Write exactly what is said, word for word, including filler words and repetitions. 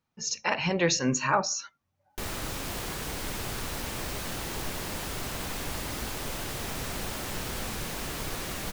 At Henderson's house.